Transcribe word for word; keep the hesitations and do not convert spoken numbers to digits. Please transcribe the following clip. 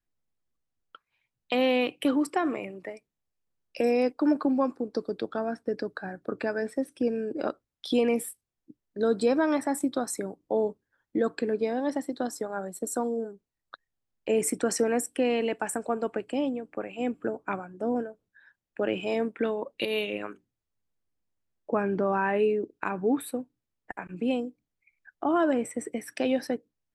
Eh, que justamente, eh, como que un buen punto que tú acabas de tocar, porque a veces quien, o- quienes lo llevan a esa situación o lo que lo llevan a esa situación a veces son eh, situaciones que le pasan cuando pequeño, por ejemplo, abandono, por ejemplo, eh, cuando hay abuso también, o a veces es que ellos se